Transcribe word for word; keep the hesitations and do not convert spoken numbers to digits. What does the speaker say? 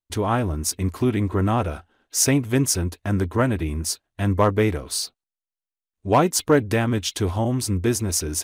to islands including Grenada, Saint Vincent and the Grenadines, and Barbados. Widespread damage to homes and businesses